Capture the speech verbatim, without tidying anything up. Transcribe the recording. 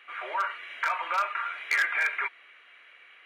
Four, coupled up, air test.